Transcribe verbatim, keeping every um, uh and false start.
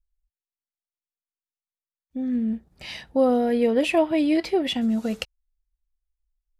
嗯，我有的时候会 YouTube 上面会看